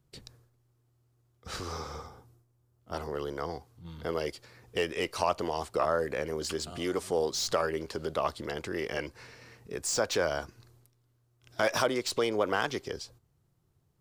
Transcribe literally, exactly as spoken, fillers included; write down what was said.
I don't really know. Mm. And like, it, it caught them off guard, and it was this beautiful starting to the documentary. And it's such a, how do you explain what magic is?